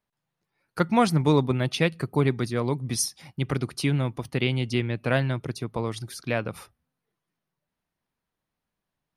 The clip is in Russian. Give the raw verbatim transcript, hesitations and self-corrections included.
Как можно было бы начать какой-либо диалог без непродуктивного повторения диаметрально противоположных взглядов?